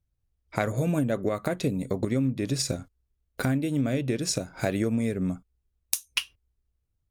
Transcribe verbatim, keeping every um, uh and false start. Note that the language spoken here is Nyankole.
Hariho omwenda gwa kateni oguri omu dirisa kandi enyuma y'edirisa hariyo omwirima.